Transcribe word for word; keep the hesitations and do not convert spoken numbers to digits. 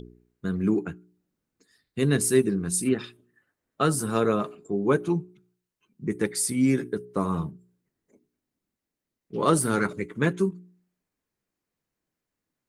مملوءة. هنا السيد المسيح أظهر قوته بتكسير الطعام، وأظهر حكمته